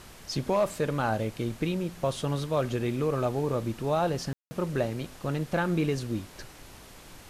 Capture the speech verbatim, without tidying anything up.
Si può affermare che i primi possono svolgere il loro lavoro abituale senza problemi con entrambi le suite.